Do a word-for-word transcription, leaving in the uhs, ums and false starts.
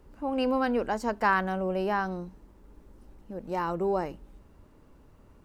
พรุ่งนี้เมื่อวันหยุดราชการนะรู้หรือยังหยุดยาวด้วย